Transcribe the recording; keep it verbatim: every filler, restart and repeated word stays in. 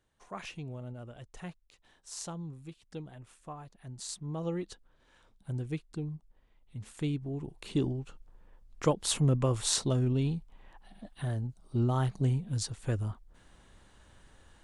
crushing one another, attack some victim and fight and smother it, and the victim, enfeebled or killed, drops from above slowly and lightly as a feather.